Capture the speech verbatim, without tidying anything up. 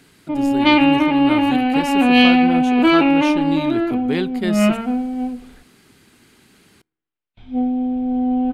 אז הילדים יכולים להעביר כסף אחד לשני, לקבל כסף.